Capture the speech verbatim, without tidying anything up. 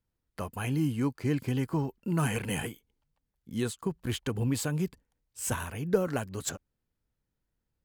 तपाईँले यो खेल खेलेको नहेर्ने है। यसको पृष्ठभूमि सङ्गीत साह्रै डरलाग्दो छ।